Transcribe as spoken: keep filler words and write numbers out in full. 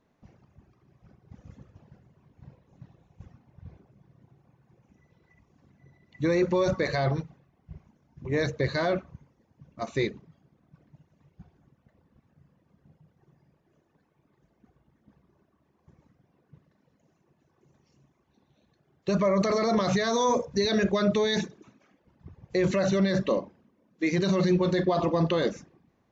Yo ahí puedo despejar, ¿no? Voy a despejar así. Entonces, para no tardar demasiado, dígame cuánto es en fracción esto. Dijiste sobre cincuenta y cuatro, ¿cuánto es?